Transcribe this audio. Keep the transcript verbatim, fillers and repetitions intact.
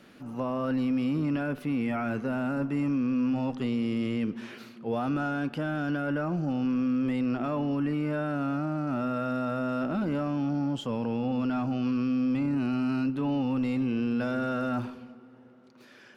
الظالمين في عذاب مقيم وما كان لهم من أولياء ينصرونهم من دون الله